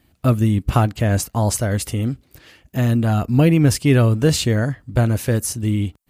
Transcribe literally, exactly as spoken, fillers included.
of the podcast All-Stars team. And uh, Mighty Mosquito this year benefits the